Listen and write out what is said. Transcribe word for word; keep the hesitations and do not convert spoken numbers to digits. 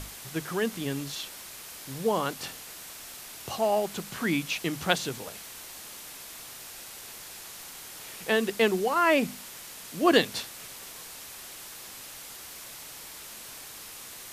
the Corinthians want Paul to preach impressively. And, and why wouldn't